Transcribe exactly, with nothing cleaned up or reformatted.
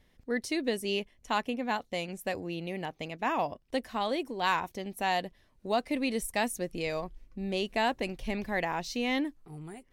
We're too busy talking about things that we knew nothing about. The colleague laughed and said, "What could we discuss with you? Makeup and Kim Kardashian?" Oh my